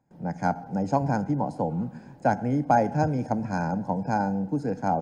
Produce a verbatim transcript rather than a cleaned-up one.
นะครับในช่องทางที่เหมาะสมจากนี้ไปถ้ามีคำถามของทางผู้สื่อข่าว